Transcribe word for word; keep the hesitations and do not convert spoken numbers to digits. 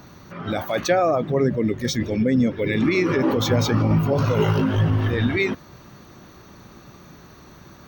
la fachada acorde con lo que es el convenio con el B I D. Esto se hace con fondos del B I D.